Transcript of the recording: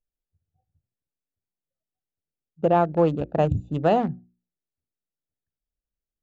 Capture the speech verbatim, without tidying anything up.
Дорогой, я красивая?